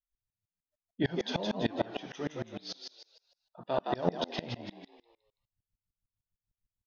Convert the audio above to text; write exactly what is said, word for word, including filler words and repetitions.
You have told me about your dreams, about the old king.